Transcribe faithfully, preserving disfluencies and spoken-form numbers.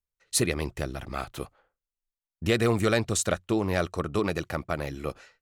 seriamente allarmato. Diede un violento strattone al cordone del campanello